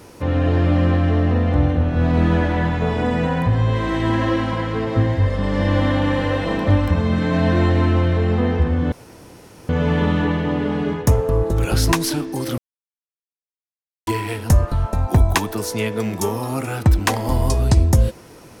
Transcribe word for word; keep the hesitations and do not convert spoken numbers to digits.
Проснулся утром, укутал снегом город мой.